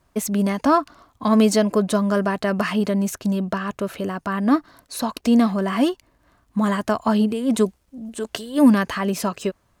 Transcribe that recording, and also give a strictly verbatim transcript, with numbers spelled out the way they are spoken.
यसबिना त अमेजनको जङ्गलबाट बाहिर निस्किने बाटो फेला पार्न सक्तिनँ होला है। मलाई त अहिल्यै झुकझुकी हुन थालिसक्यो।